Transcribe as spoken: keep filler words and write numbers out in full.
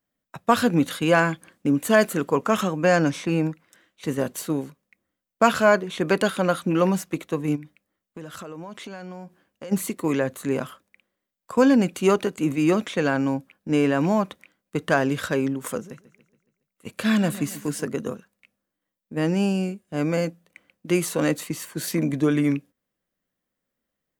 הפחד מתחייה נמצא אצל כל כך הרבה אנשים שזה עצוב. פחד שבטח אנחנו לא מספיק טובים, ולחלומות שלנו אין סיכוי להצליח. כל הנטיות הטבעיות שלנו נעלמות בתהליך האילוף הזה. וכאן הפספוס הגדול. ואני, האמת, די שונאת פספוסים גדולים.